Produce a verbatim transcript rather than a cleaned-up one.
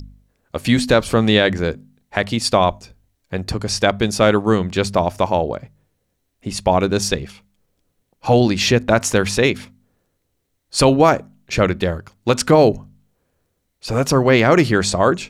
A few steps from the exit, Hecky stopped and took a step inside a room just off the hallway. He spotted a safe. Holy shit, that's their safe. So what? Shouted Derek. Let's go. So that's our way out of here, Sarge.